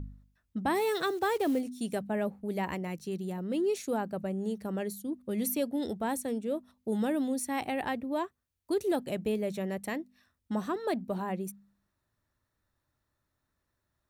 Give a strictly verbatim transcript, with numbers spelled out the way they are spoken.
Bayan an ba da mulki ga farar hula a Najeriya, mun yi shugabanni kamar su Olusegun Obasanjo, Umaru Musa 'Yar'aduwa, Goodluck Ebele Jonathan, Muhammadu Buhari.